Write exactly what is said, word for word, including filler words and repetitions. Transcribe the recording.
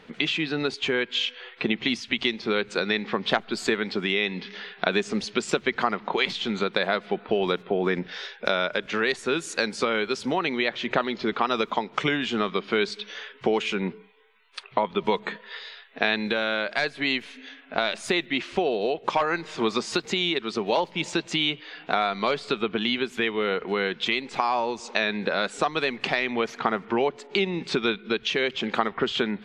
issues in this church. Can you please speak into it? And then from chapter seven to the end, uh, there's some specific kind of questions that they have for Paul that Paul then uh, addresses. And so this morning we're actually coming to the kind of the conclusion of the first portion of the book. And uh, as we've uh, said before, Corinth was a city. It was a wealthy city. Uh, most of the believers there were, were Gentiles, and uh, some of them came with kind of brought into the, the church and kind of Christian